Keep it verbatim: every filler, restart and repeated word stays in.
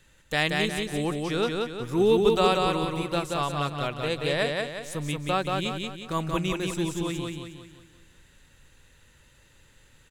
Tennis court च रोह्‌बदार बरोधी दा सामना करदे गै स्मिता गी कंबनी मसूस होई।